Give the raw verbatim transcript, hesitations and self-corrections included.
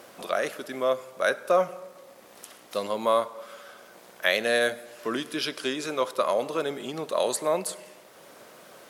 Und Reich wird immer weiter. Dann haben wir eine politische Krise nach der anderen im In- und Ausland.